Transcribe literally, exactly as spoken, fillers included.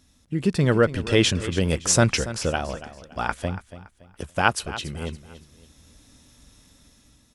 You're getting a reputation for being eccentric, said Alec, laughing, if that's what you mean.